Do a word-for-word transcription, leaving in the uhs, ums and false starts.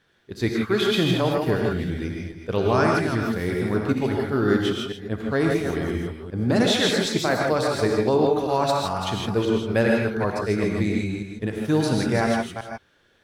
It's a Christian healthcare community that aligns with your faith and where people encourage and pray for you. And Medishare sixty-five plus is a low-cost option for those with Medicare Parts A and B, and it fills in the gaps.